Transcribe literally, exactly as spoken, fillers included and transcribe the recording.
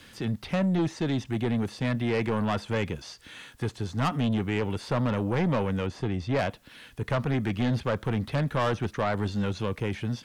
in ten new cities beginning with San Diego and Las Vegas. This does not mean you'll be able to summon a Waymo in those cities yet. The company begins by putting ten cars with drivers in those locations